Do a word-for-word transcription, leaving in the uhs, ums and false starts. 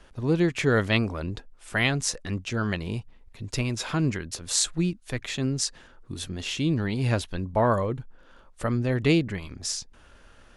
The literature of England, France, and Germany contains hundreds of sweet fictions whose machinery has been borrowed from their daydreams.